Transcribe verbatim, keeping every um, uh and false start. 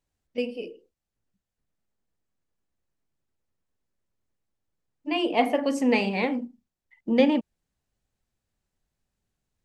देखिए, नहीं ऐसा कुछ नहीं है। नहीं नहीं।